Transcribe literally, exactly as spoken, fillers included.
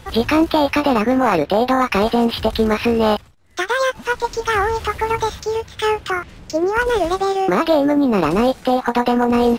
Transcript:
時間経過でラグもある程度は改善してきますね。ただやっぱ敵が多いところでスキル使うと、気にはなるレベル。まあゲームにならないっていうほどでもないん